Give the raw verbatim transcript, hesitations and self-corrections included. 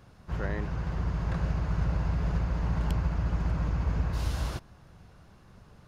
train.